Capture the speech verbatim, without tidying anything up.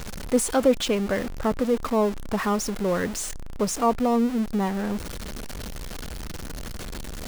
This other chamber, properly called the House of Lords, was oblong and narrow.